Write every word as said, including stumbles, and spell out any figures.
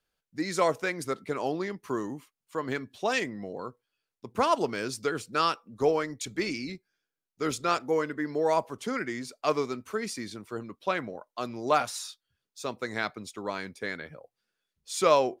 These are things that can only improve from him playing more. The problem is there's not going to be, there's not going to be more opportunities other than preseason for him to play more unless something happens to Ryan Tannehill. So